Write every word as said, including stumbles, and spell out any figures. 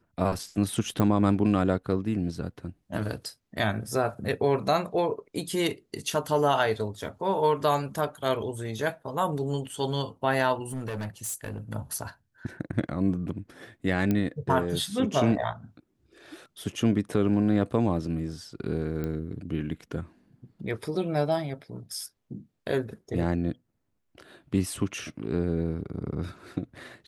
Aslında suç tamamen bununla alakalı değil mi zaten? Evet. Yani zaten e, oradan o iki çatala ayrılacak. O oradan tekrar uzayacak falan. Bunun sonu bayağı uzun demek istedim yoksa. Anladım. Yani e, Tartışılır da suçun yani. suçun bir tarımını yapamaz mıyız e, birlikte? Yapılır, neden yapılmaz? Elbette. Yani bir suç e,